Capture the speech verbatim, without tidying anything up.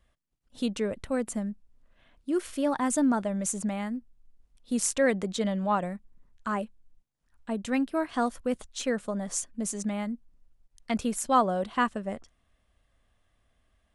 He drew it towards him. "You feel as a mother, Missus Mann." He stirred the gin and water. I, I drink your health with cheerfulness, Missus Mann." And he swallowed half of it.